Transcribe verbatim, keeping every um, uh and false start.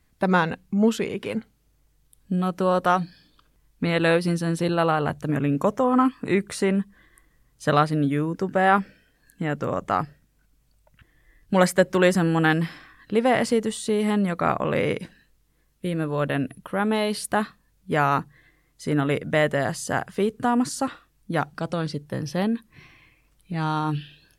tämän musiikin? No tuota, minä löysin sen sillä lailla, että minä olin kotona yksin, selasin YouTubea ja tuota, mulle sitten tuli semmoinen live-esitys siihen, joka oli viime vuoden Grammyista ja siinä oli B T S fiittaamassa ja katoin sitten sen ja